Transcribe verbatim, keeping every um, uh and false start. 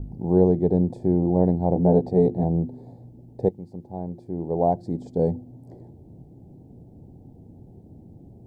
really get into learning how to meditate and taking some time to relax each day.